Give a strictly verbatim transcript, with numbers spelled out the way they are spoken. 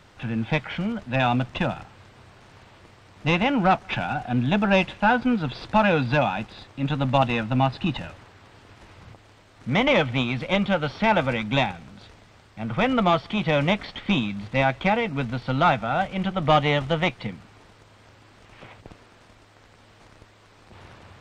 After infection, they are mature. They then rupture and liberate thousands of sporozoites into the body of the mosquito. Many of these enter the salivary glands, and when the mosquito next feeds, they are carried with the saliva into the body of the victim.